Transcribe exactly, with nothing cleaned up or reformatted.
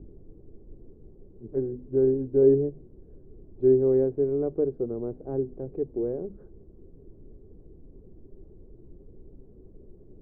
Pues yo, yo dije, yo dije, voy a ser la persona más alta que pueda.